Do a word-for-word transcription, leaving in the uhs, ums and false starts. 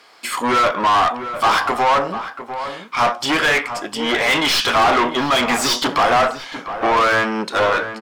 früher immer wach geworden, habe direkt die Handystrahlung in mein Gesicht geballert und äh,